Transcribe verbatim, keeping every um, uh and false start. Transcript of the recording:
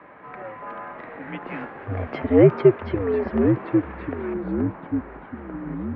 Не теряйте оптимизма.